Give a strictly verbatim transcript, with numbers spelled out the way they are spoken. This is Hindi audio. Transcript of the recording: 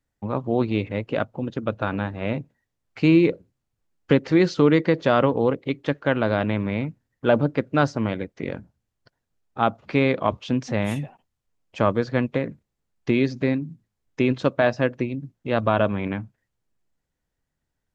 होगा वो ये है कि आपको मुझे बताना है कि पृथ्वी सूर्य के चारों ओर एक चक्कर लगाने में लगभग कितना समय लेती है। आपके ऑप्शंस हैं अच्छा। चौबीस घंटे, तीस दिन, तीन सौ पैंसठ दिन या बारह महीने।